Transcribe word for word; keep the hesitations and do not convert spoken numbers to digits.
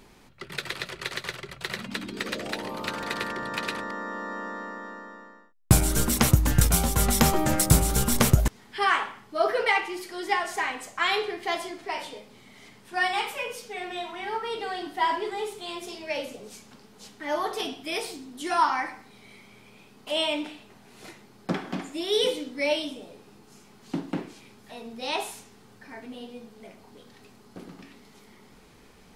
Hi, welcome back to Schools Out Science. I am Professor Pressure. For our next experiment, we will be doing fabulous dancing raisins. I will take this jar and these raisins and this carbonated liquid.